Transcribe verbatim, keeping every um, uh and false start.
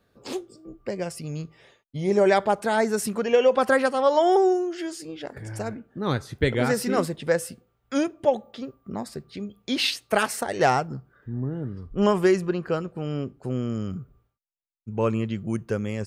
pegasse em mim. E ele olhar pra trás, assim, quando ele olhou pra trás, já tava longe, assim, já, cara, sabe? Não, se pegasse... assim, não, se tivesse um pouquinho... Nossa, tinha estraçalhado. Mano. Uma vez brincando com, com bolinha de gude também,